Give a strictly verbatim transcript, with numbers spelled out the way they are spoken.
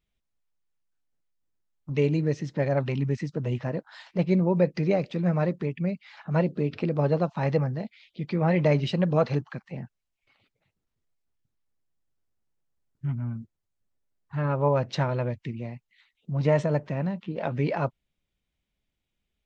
Daily basis पे, अगर आप डेली बेसिस पे दही खा रहे हो, लेकिन वो बैक्टीरिया एक्चुअल में हमारे पेट में, हमारे पेट के लिए बहुत ज्यादा फायदेमंद है, क्योंकि वो हमारी डाइजेशन में बहुत हेल्प करते हैं। हम्म। हाँ वो अच्छा वाला बैक्टीरिया है। मुझे ऐसा लगता है ना कि अभी आप